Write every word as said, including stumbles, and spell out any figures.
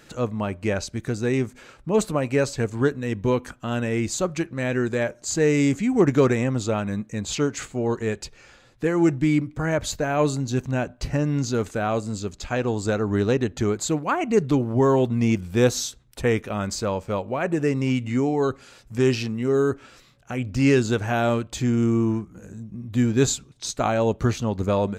of my guests, because they've most of my guests have written a book on a subject matter that, say, if you were to go to Amazon and, and search for it, there would be perhaps thousands, if not tens of thousands of titles that are related to it. So why did the world need this take on self-help? Why do they need your vision, your ideas of how to do this style of personal development?